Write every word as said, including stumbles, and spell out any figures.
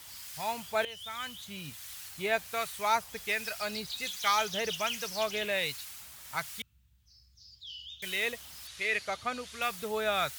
हम परेशान छी किएक तऽ स्वास्थ्य केंद्र अनिश्चित काल धरि बंद भऽ गेल अछि आ की लेल फेर कखन उपलब्ध होयत।